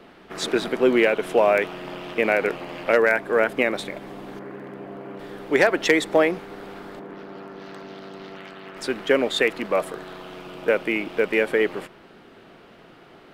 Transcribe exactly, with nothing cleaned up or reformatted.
Specifically, we had to fly in either Iraq or Afghanistan. We have a chase plane. It's a general safety buffer that the, that the F A A prefers.